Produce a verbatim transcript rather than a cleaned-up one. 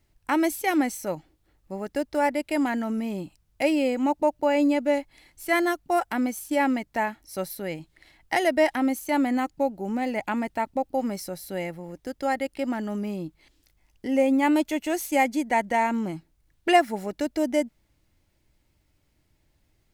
Ame sia ame sɔ, vovototo aɖeke manɔmee eye mɔkpɔkpɔe nye be sia nakpɔ ame sia ame ta sɔsɔe. Ele be ame sia ame nakpɔ gome le ametakpɔkpɔ me sɔsɔe vovototo aɖeke manɔmee. Le nyametsotso sia dzi dada me kple vovototo de